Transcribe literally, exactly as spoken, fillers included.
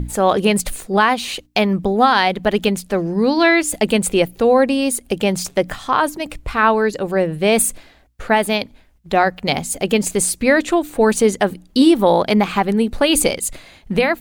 So against flesh and blood, but against the rulers, against the authorities, against the cosmic powers over this present darkness, against the spiritual forces of evil in the heavenly places. Therefore,